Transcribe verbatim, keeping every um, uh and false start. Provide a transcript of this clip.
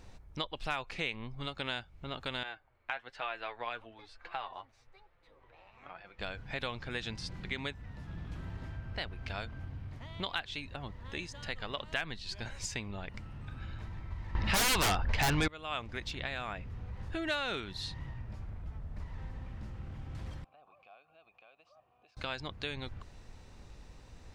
Not the Plough King. We're not gonna. We're not gonna advertise our rival's car. Right, here we go. Head-on collision to begin with. There we go. Not actually. Oh, these take a lot of damage. It's gonna seem like. However, can we rely on glitchy A I? Who knows? There we go. There we go. This this guy's not doing a.